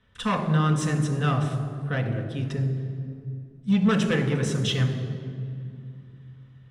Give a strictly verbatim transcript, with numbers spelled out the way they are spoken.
Talk nonsense enough, cried Rakuten. You'd much better give us some shampoo.